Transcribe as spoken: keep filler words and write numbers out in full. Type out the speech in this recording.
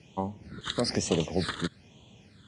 Je pense que c'est le groupe.